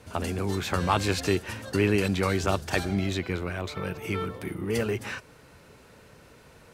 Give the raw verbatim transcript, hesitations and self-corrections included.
And he knows Her Majesty really enjoys that type of music as well, so it, he would be really